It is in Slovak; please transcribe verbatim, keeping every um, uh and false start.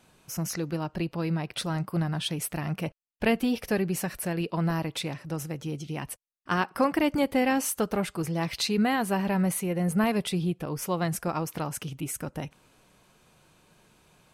som sľúbila, pripojím aj k článku na našej stránke pre tých, ktorí by sa chceli o nárečiach dozvedieť viac. A konkrétne teraz to trošku zľahčíme a zahráme si jeden z najväčších hitov slovensko-austrálskych diskoték.